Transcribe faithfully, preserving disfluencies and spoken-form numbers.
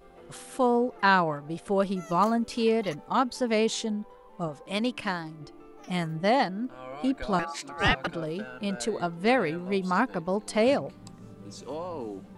a full hour before he volunteered an observation of any kind, and then he plunged rapidly into a very remarkable tale. Oh.